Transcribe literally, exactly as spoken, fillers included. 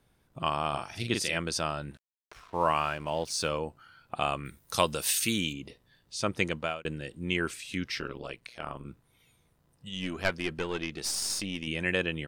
uh, I think it's Amazon Prime also, um, called The Feed. Something about in the near future, like um, you have the ability to see the internet in your